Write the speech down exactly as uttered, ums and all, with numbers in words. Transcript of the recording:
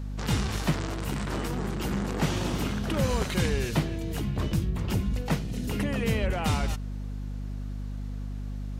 Turkey. Clear out.